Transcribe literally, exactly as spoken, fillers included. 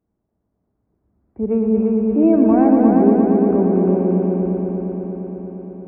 Перевести маме двести рублей.